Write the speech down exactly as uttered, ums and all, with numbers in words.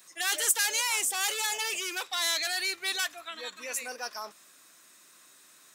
राजस्थानी है सारी अंग्रेजी में पाया कर बीएसएनएल का काम